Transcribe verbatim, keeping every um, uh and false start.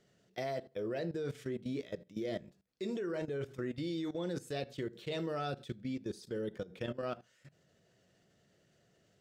add a render three D at the end. In the render three D, you want to set your camera to be the spherical camera.